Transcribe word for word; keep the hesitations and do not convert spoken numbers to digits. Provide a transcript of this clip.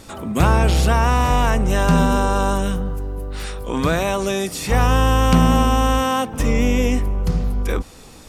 Бажання величати.